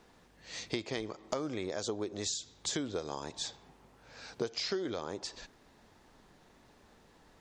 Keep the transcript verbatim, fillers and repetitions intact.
He came only as a witness to the light. The true light